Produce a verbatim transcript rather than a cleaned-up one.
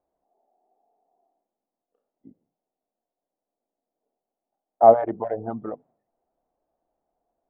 A ver, y por ejemplo,